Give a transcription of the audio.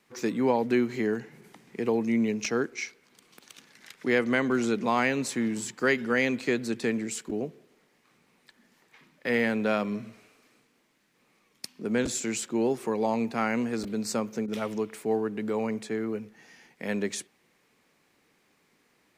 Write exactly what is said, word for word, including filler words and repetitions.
that you all do here at Old Union Church. We have members at Lions whose great-grandkids attend your school. And um, the minister's school for a long time has been something that I've looked forward to going to and, and experiencing.